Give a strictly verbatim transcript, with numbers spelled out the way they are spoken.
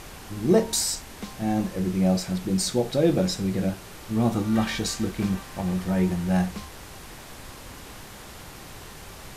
lips, and everything else has been swapped over, so we get a rather luscious looking Ronald Reagan there.